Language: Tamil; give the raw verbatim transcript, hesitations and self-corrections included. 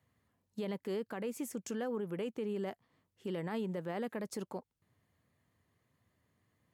எனக்கு கடைசி சுற்றுல ஒரு விடை தெரியல, இல்லனா இந்த வேலை கிடைச்சிருக்கும்.